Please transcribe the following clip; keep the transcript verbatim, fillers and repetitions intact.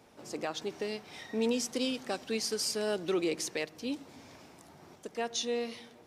сегашните министри, както и с други експерти. Така че